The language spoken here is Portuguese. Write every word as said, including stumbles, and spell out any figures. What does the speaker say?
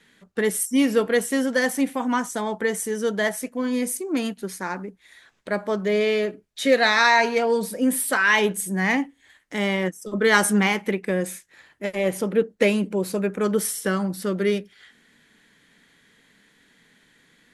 Preciso, eu preciso dessa informação, eu preciso desse conhecimento, sabe? Para poder tirar aí os insights, né? É, sobre as métricas, é, sobre o tempo, sobre produção, sobre